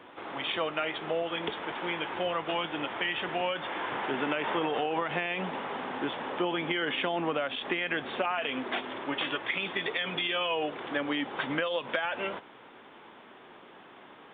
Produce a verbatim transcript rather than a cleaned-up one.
We show nice moldings between the corner boards and the fascia boards. There's a nice little overhang. This building here is shown with our standard siding, which is a painted M D O, and then we mill a batten.